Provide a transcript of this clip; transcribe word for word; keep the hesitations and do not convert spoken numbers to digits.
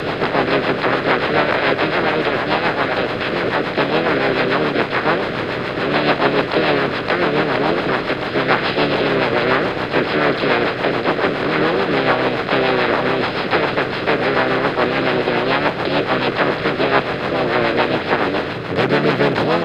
deux mille vingt-trois,